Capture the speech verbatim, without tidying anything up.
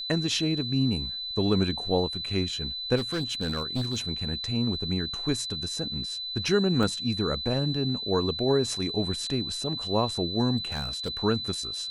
and the shade of meaning, the limited qualification that a Frenchman or Englishman can attain with a mere twist of the sentence, the German must either abandon or laboriously overstate with some colossal worm cast a parenthesis.